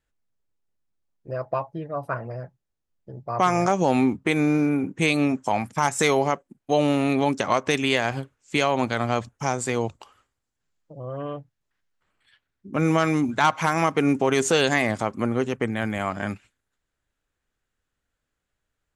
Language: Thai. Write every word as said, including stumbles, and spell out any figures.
แนวป๊อปพี่พอฟังไหมครับเป็นป๊อปฟังคเงี้ยรับผมเป็นเพลงของพาเซลครับวงวงจากออสเตรเลียเฟี้ยวเหมือนกันครับพาเซลอ๋อมันมันดาพังมาเป็นโปรดิวเซอร์ให้ครับมันก็จะเป็นแนวแนวนั้น